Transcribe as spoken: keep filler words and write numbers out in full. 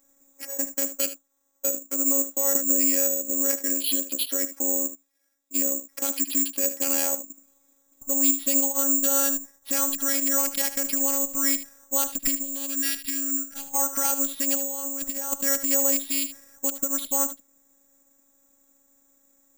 For the most part, the, uh, the record is just a straightforward, you know, country two-step kind of album. The lead single, Undone, sounds great here on Cat Country one oh three. Lots of people loving that tune. Our crowd was singing along with you out there at the L A C. What's the response?